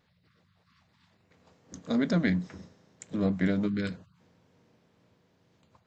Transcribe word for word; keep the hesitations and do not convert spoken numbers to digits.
A mí también. Los vampiros no me dan.